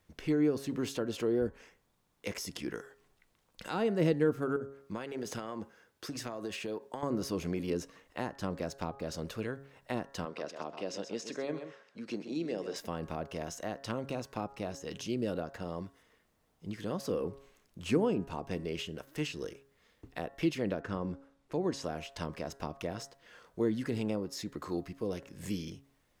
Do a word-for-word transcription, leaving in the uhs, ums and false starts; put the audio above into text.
Imperial Super Star Destroyer Executor. I am the head nerf herder. My name is Tom. Please follow this show on the social medias at TomcastPopcast on Twitter, at TomcastPopcast on Instagram. You can email this fine podcast at TomcastPopcast at gmail dot com. And you can also join Pophead Nation officially at patreon.com forward slash TomcastPopcast, where you can hang out with super cool people like the